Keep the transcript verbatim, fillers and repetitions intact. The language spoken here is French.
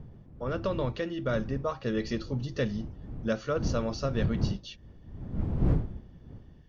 En attendant qu'Hannibal débarque avec ses troupes d'Italie, la flotte s'avança vers Utique.